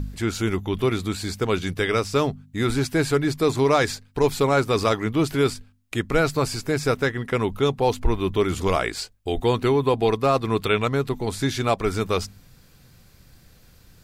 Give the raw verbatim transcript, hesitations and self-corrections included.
os suinocultores dos sistemas de integração e os extensionistas rurais, profissionais das agroindústrias, que prestam assistência técnica no campo aos produtores rurais. O conteúdo abordado no treinamento consiste na apresentação